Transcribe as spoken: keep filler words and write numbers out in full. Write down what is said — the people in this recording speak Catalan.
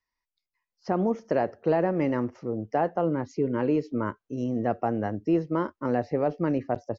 S'ha mostrat clarament enfrontat al nacionalisme i independentisme en les seves manifestacions.